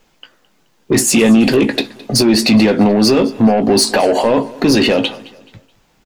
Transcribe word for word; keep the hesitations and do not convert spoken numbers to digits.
Ist sie erniedrigt, so ist die Diagnose Morbus Gaucher gesichert.